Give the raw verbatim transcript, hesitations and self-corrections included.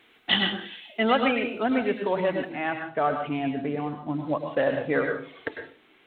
And let me let me just go ahead and ask God's hand to be on, on what's said here.